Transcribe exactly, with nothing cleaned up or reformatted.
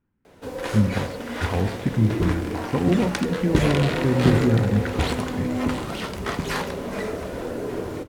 Und das Austicken von der Wasseroberfläche oder werden wir hier einen Kraftaggregat?